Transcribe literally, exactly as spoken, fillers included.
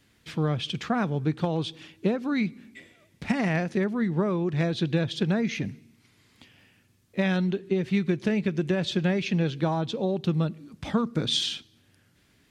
for us to travel, because every path, every road has a destination. And if you could think of the destination as God's ultimate purpose,